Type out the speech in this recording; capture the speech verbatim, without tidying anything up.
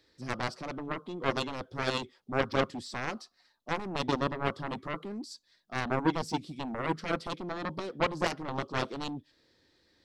is how that's kind of been working? Or are they going to play more Joe Toussaint on him, maybe a little bit more Tommy Perkins? Um, are we going to see Keegan Murray try to take him a little bit? What is that going to look like? And then